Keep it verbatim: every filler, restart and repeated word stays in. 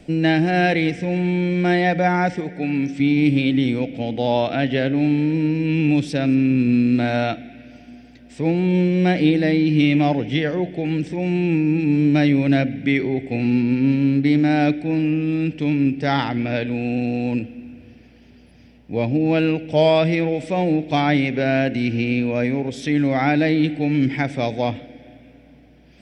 النهار ثم يبعثكم فيه ليقضى أجل مسمى ثم إليه مرجعكم ثم ينبئكم بما كنتم تعملون وهو القاهر فوق عباده ويرسل عليكم حفظه